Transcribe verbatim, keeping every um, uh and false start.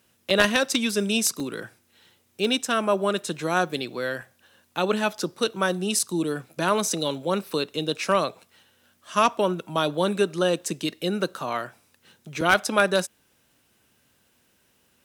And I had to use a knee scooter. Anytime I wanted to drive anywhere, I would have to put my knee scooter balancing on one foot in the trunk, hop on my one good leg to get in the car, drive to my destination,